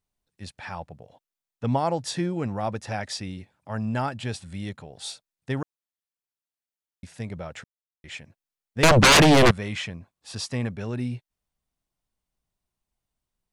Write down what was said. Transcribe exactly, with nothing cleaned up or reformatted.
is palpable. The Model two and Robotaxi are not just vehicles. They think about transportation. They embody innovation, sustainability,